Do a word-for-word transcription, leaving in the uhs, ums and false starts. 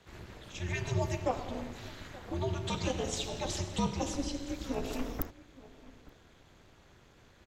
Je lui ai demandé pardon au nom de toute la nation, car c'est toute la société qui a fait.